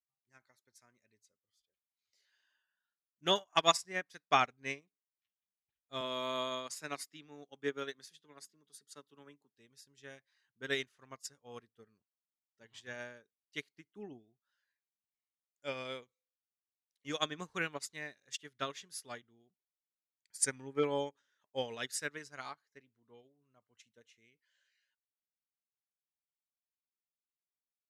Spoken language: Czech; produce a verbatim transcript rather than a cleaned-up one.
nějaká speciální edice prostě. No a vlastně před pár dny uh, se na Steamu objevily, myslím, že to bylo na Steamu, to si psal tu novinku ty, myslím, že byly informace o Returnu. Takže těch titulů, uh, jo a mimochodem vlastně ještě v dalším slajdu se mluvilo o live service hrách, které budou na počítači.